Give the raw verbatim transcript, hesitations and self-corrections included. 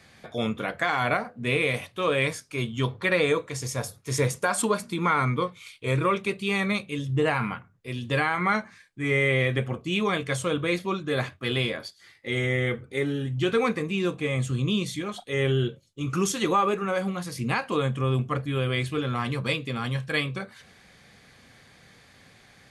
La contracara de esto es que yo creo que se, se está subestimando el rol que tiene el drama, el drama de, deportivo en el caso del béisbol, de las peleas. Eh, el, yo tengo entendido que en sus inicios el, incluso llegó a haber una vez un asesinato dentro de un partido de béisbol en los años veinte, en los años treinta.